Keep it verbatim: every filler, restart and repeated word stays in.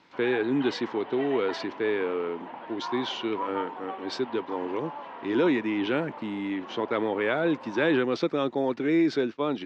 Fait, une de ces photos euh, s'est fait euh, poster sur un, un, un site de plongeon. Et là, il y a des gens qui sont à Montréal qui disent hey, « J'aimerais ça te rencontrer, c'est le fun. »